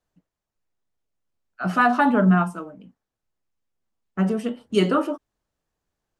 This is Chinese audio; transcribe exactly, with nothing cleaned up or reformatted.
呃，five hundred miles away，它就是也都是